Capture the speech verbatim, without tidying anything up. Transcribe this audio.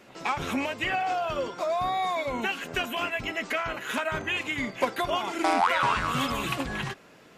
احمدیو دغه ځوانه کې کار خرابېږي